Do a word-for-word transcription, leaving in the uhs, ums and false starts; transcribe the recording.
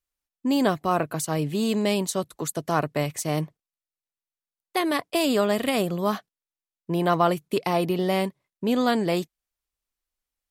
Nina Parka sai viimein sotkusta tarpeekseen. Tämä ei ole reilua, Nina valitti äidilleen, millan leikki.